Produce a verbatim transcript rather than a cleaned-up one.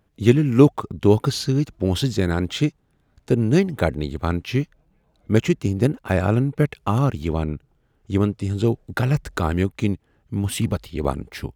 ییٚلہ لوٗکھ دھوکہ سۭتۍ پۄنسہٕ زینان چھ تہٕ نٔنۍ کڈنہٕ یوان چھ، مےٚ چھ تہنٛدٮ۪ن عیالن پٮ۪ٹھ آر یوان یمن تہنٛزو غلط کامیو کِنۍ مصیبت یوان چھ۔